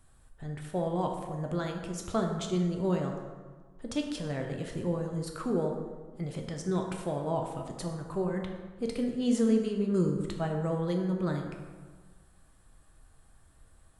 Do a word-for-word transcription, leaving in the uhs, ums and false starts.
and fall off when the blank is plunged in the oil, particularly if the oil is cool, and if it does not fall off of its own accord, it can easily be removed by rolling the blank.